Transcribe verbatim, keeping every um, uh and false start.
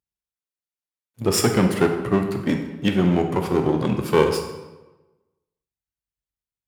The second trip proved to be even more profitable than the first.